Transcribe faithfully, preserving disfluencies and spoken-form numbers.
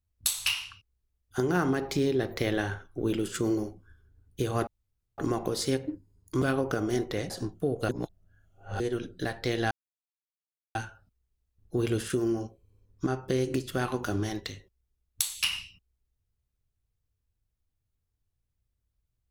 Anga ma tye latela wil ocungo i ot moko cik mako gamente mpuga bedo latela wil ocungo ma pe gicwako gamente.